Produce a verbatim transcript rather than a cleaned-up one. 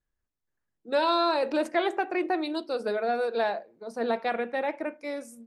No, Tlaxcala está a treinta minutos, de verdad, la, o sea, la carretera creo que es